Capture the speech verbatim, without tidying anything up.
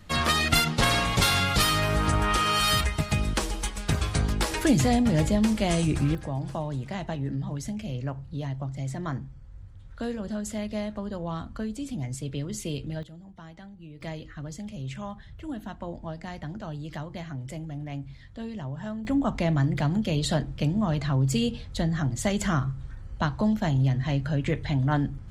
歡迎收聽每日節目嘅粵語廣播，而家係八月五號星期六，以下係國際新聞。據路透社嘅報道話，據知情人士表示，美國總統拜登預計下個星期初將會發布外界等待已久嘅行政命令，對流向中國嘅敏感技術、境外投資進行篩查。白宮發言人係拒絕評論。